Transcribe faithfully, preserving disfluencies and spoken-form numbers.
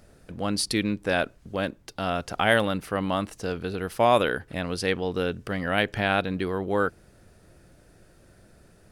One student that went uh, to Ireland for a month to visit her father and was able to bring her iPad and do her work.